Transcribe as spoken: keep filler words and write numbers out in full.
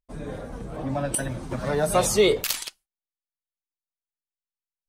優しい。